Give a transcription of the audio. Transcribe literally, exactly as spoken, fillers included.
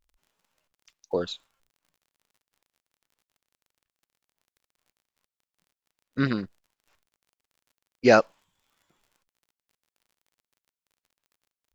Of course. Hmm. Yep.